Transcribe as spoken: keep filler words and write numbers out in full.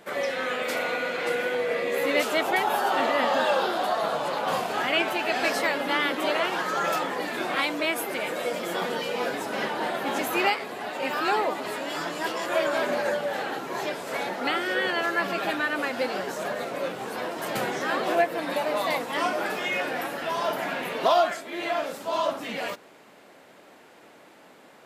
See the difference? I didn't take a picture of that, did I? I missed it. Did you see that? It flew. Man, I don't know if it came out of my videos. I'll do it from the other side. Launch me on is faulty.